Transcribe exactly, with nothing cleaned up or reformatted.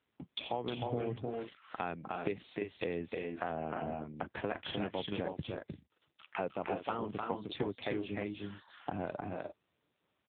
Torren Hoard. Um, this, this is um, a collection of objects uh, that were found across two occasions uh, uh,